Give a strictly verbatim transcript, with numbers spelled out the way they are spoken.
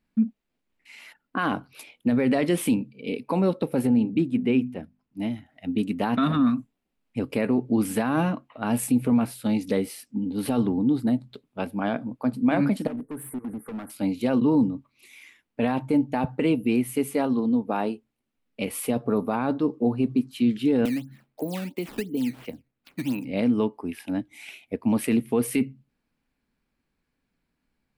Ah, na verdade, assim, eh, como eu estou fazendo em Big Data, né, é Big Data, Aham, eu quero usar as informações das, dos alunos, né, as maior, quanti- maior hum, quantidade possível de informações de aluno, para tentar prever se esse aluno vai eh, ser aprovado ou repetir de ano com antecedência. É louco isso, né? É como se ele fosse